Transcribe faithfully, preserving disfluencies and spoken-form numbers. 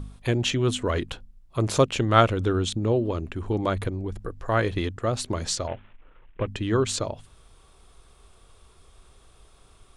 And she was right. On such a matter there is no one to whom I can with propriety address myself, but to yourself.